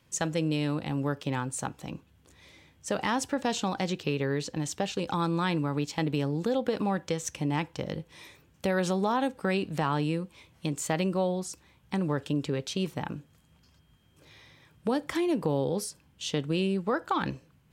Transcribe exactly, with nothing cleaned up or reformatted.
something new and working on something. So as professional educators, and especially online where we tend to be a little bit more disconnected, there is a lot of great value in setting goals and working to achieve them. What kind of goals should we work on?